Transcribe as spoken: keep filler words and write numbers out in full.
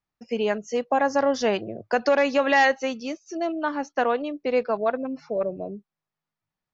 Конференции по разоружению, которая является единственным многосторонним переговорным форумом.